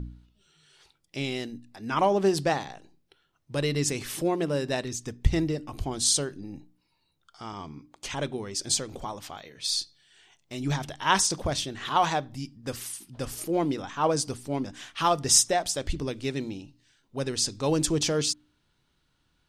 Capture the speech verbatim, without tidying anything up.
And not all of it is bad, but it is a formula that is dependent upon certain um, categories and certain qualifiers. And you have to ask the question, how have the, the, the formula, how is the formula, how have the steps that people are giving me, whether it's to go into a church,